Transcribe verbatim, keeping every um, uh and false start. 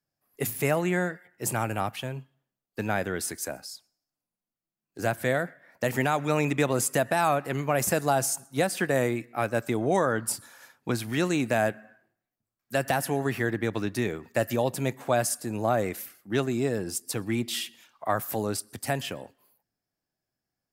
If failure is not an option, then neither is success. Is that fair? That if you're not willing to be able to step out, and what I said last yesterday uh, at the awards was really that, that that's what we're here to be able to do, that the ultimate quest in life really is to reach our fullest potential.